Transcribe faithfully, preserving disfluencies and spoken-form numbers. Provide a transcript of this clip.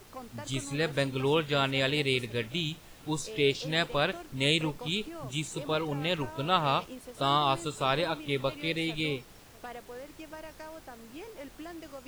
जिसले बेंगलोर जाने वाली रेलगड्डी उस स्टेशन पर नहीं रुकी जिस पर उन्हें रुकना हा, तां अस सारे हक्के बक्के रह गए।